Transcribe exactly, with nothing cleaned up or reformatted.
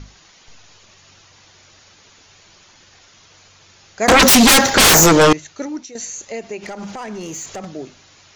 Короче, я отказываюсь. Круче с этой компанией, с тобой.